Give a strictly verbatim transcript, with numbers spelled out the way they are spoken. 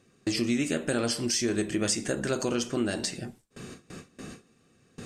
jurídica per a l'assumpció de privacitat de la correspondència.